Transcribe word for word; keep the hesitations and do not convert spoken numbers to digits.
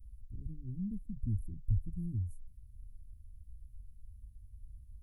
What a wonderful, beautiful book it is.